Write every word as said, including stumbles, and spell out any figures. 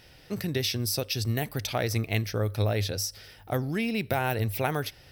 Conditions such as necrotizing enterocolitis, a really bad inflammatory